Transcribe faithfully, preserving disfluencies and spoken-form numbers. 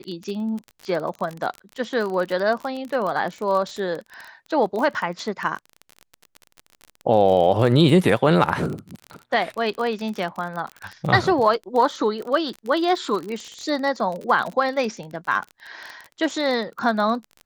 已经结了婚的，就是我觉得婚姻对我来说是，就我不会排斥它。哦，你已经结婚了？对，我我已经结婚了，但是我我属于我以我也属于是那种晚婚类型的吧，就是可能